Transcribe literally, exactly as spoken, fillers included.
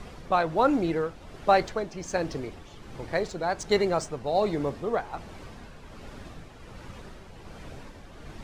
by one meter by twenty centimeters. Okay, so that's giving us the volume of the raft.